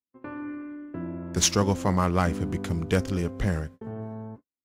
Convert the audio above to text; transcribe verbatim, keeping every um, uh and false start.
The struggle for my life had become deathly apparent,